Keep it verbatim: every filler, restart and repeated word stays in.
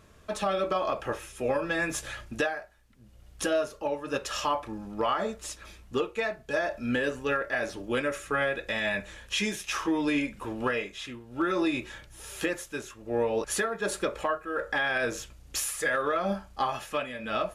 I'm talking about a performance that does over the top right. Look at Bette Midler as Winifred, and she's truly great. She really fits this world. Sarah Jessica Parker as Sarah, uh, funny enough.